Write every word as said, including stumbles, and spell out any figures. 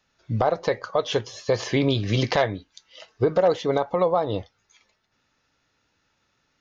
Bartek odszedł ze swymi wilkami, wybrał się na polowanie.